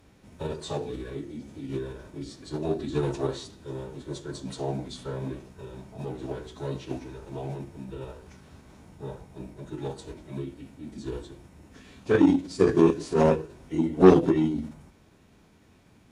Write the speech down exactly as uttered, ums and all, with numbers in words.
uh, Tommy, you know, he, he, uh, he's, he's a well-deserved rest. Uh, he's going to spend some time with his family um, on his way to his grandchildren at the moment, and, uh, well, and, and good luck to him, and he, he deserves it. Jenny said that uh, he will be